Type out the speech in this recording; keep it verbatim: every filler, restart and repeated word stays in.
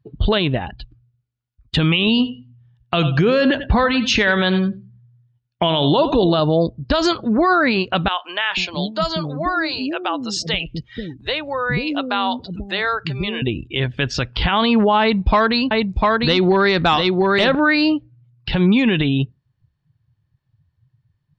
play that. To me, a good party chairman on a local level doesn't worry about national, doesn't worry about the state. They worry about their community. If it's a county-wide party, party, they worry about they worry every community